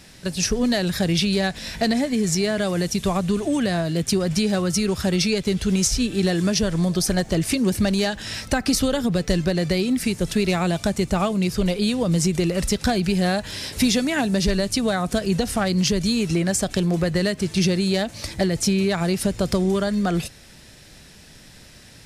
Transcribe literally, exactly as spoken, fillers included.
الشؤون الخارجية أن هذه الزيارة والتي تعد الأولى التي يؤديها وزير خارجية تونسي إلى المجر منذ سنة ألفين وثمانية تعكس رغبة البلدين في تطوير علاقات التعاون الثنائي ومزيد الارتقاء بها في جميع المجالات وإعطاء دفع جديد لنسق المبادلات التجارية التي عرفت تطورا ملحوظا.